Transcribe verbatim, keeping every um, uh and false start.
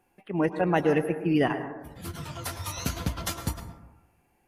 que muestran mayor efectividad.